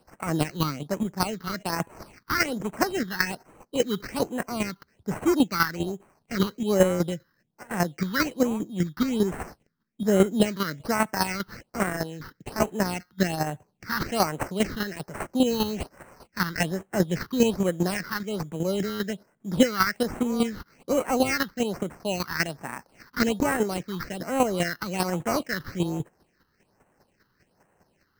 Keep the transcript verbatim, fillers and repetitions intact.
on that line, the entire podcast. And because of that, it would tighten up the student body, and it would uh, greatly reduce the number of dropouts and tighten up the pressure on tuition at the schools, um, as, as the schools would not have those bloated bureaucracies. A lot of things would fall out of that. And again, like we said earlier, allowing bankruptcy